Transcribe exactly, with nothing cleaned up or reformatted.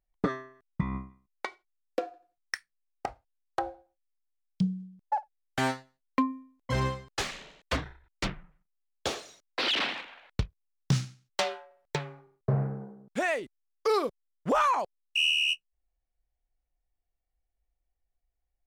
Hey! Uh! Wow!